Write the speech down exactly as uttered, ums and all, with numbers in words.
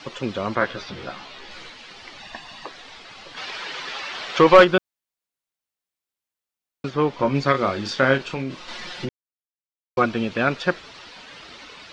총장은 밝혔습니다. 조 바이든 소 검사가 이스라엘 총관 등에 대한 체포